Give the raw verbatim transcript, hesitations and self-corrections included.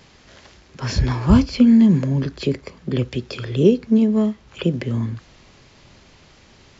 познавательный мультик для пятилетнего ребенка